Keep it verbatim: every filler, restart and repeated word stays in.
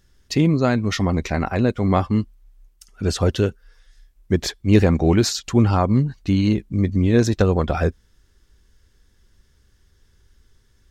Themen sein, nur schon mal eine kleine Einleitung machen, weil wir es heute mit Miriam Gohlis zu tun haben, die mit mir sich darüber unterhalten,